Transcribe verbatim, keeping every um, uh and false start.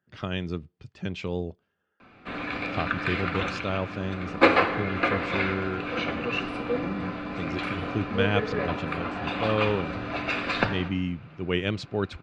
kinds of potential coffee table book style things, like pulling structure, things that can include maps and a bunch of info, and maybe the way M Sports